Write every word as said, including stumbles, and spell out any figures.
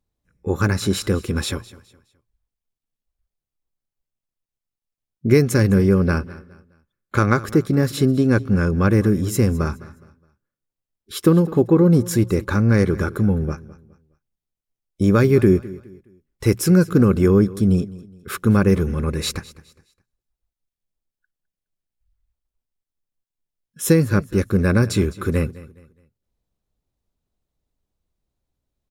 お話ししておきましょう。現在のような科学的な心理学が生まれる以前は、人の心について考える学問は、いわゆる哲学の領域に含まれるものでした。せんはっぴゃくななじゅうきゅうねん、